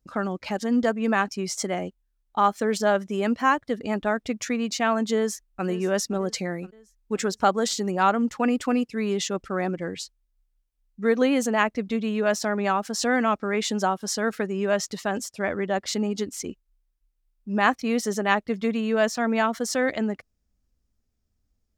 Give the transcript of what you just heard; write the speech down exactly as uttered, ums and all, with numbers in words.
Colonel Kevin W. Matthews today, authors of The Impact of Antarctic Treaty Challenges on the U S Military, which was published in the autumn twenty twenty-three issue of Parameters. Gridley is an active duty U S Army officer and operations officer for the U S Defense Threat Reduction Agency. Matthews is an active duty U S Army officer in the